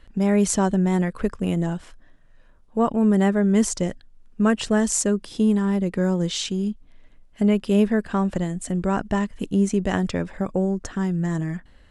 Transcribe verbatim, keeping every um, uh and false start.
Mary saw the manner quickly enough. What woman ever missed it, much less so keen-eyed a girl as she? And it gave her confidence and brought back the easy banter of her old-time manner.